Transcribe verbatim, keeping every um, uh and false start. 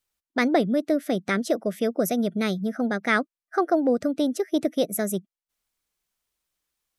bán bảy mươi tư phẩy tám triệu cổ phiếu của doanh nghiệp này nhưng không báo cáo, không công bố thông tin trước khi thực hiện giao dịch.